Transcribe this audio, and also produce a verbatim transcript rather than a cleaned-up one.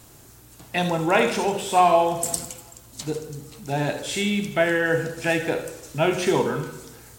And when Rachel saw that, that she bare Jacob no children,